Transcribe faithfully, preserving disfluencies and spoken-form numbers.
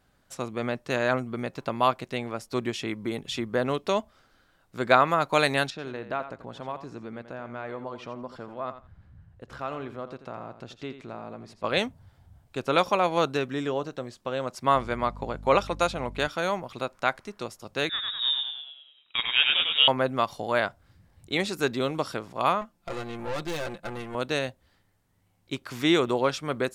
אז באמת היה לנו באמת את המרקטינג והסטודיו שהיבנו אותו, וגם כל העניין של דאטה, כמו שאמרתי, זה באמת היה מהיום הראשון בחברה, התחלנו לבנות את התשתית למספרים, כי אתה לא יכול לעבוד בלי לראות את המספרים עצמם ומה קורה. כל החלטה שאני לוקח היום, החלטה טקטית או אסטרטגית, עומד מאחוריה. אם יש איזה דיון בחברה, אז אני מאוד, אני, אני מאוד עקבי או דורש מבית